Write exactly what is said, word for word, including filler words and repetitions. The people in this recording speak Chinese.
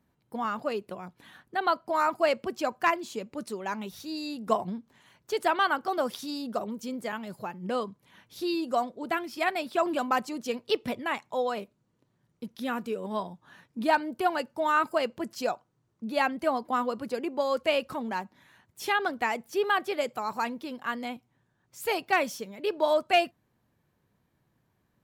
肝火大，那么肝火不足、肝血不足，人会虚戆。即阵仔若讲到虚戆，真侪人会烦恼。虚戆有当时安尼想象目睭前一片乃乌的，会惊着吼，严重的肝火不足，严重的肝火不足，你无抵抗力。请问大家，即马即个大环境安尼，世界性的，你无抵。